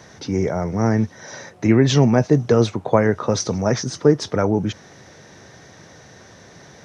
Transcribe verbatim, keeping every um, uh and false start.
G T A Online. The original method does require custom license plates, but I will be